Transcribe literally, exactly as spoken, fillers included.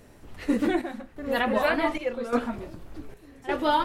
Era buono? Questo cambia tutto. Era buono?